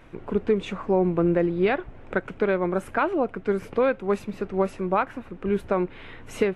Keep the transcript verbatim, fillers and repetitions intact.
крутым чехлом Бандольер, про который я вам рассказывала, который стоит восемьдесят восемь баксов, и плюс там все